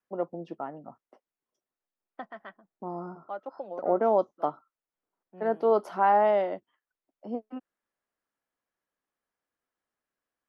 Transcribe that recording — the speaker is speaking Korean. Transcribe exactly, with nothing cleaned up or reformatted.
오래 범주가 아닌 것 같아. 와 아 쪼끔 어려울 수 있어. 어려웠다. 음. 그래도 잘 힘